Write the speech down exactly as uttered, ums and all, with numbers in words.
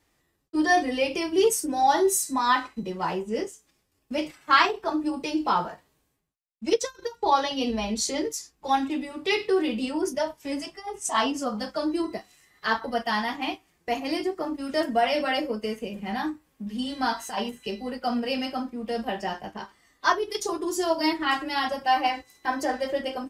to the relatively small smart devices with high computing power. Which of the following inventions contributed to reduce the physical size of the computer? आपको बताना है पहले जो computer बड़े बड़े होते थे, है ना, भीम साइज के, पूरे कमरे में कंप्यूटर भर जाता था, अब इतने छोटू से हो गए, हाथ में आ जाता है, हम चलते फिरते